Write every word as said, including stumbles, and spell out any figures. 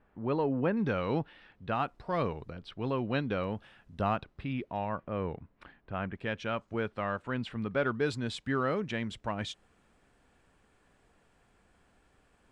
willow window dot pro. That's willow window dot pro. Time to catch up with our friends from the Better Business Bureau. James Price